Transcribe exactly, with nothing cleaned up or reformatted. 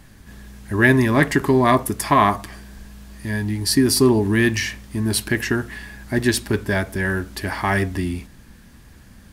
I ran the electrical out the top, and you can see this little ridge in this picture. I just put that there to hide the